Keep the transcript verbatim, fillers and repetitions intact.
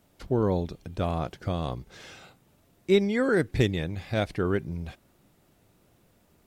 world dot com. In your opinion, after written